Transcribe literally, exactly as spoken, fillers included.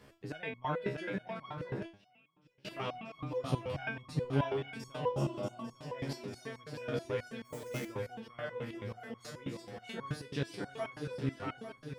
Is that a mark? Is that a mark from emotional cabinet to what we know text is like the full legal driver, you know, suite, or is it just your process?